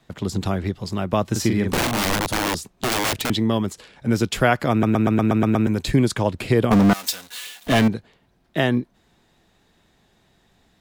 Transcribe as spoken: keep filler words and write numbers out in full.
have to listen to Tommy Peoples, and I bought the C D and it's one of those, you know, life-changing moments. And there's a track on, and the tune is called "Kid on the Mountain," and and